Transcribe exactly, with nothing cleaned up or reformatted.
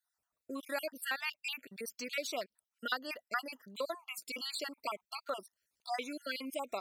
उरत जाल्यार एक डिस्टिलेशन मागीर आनीक दोन डिस्टिलेशन काडटकच तो युवान जाता.